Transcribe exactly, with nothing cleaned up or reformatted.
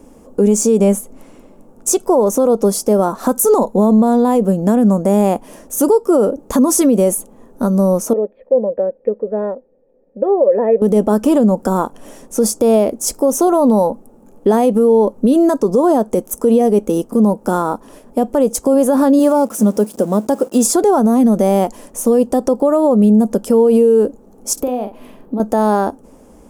嬉しいです。チコソロとしては初のワンマンライブになるので、すごく楽しみです。あの、ソロチコの楽曲がどうライブで化けるのか、そしてチコソロのライブをみんなとどうやって作り上げていくのか、やっぱりチコウィズハニーワークスの時と全く一緒ではないので、そういったところをみんなと共有して、また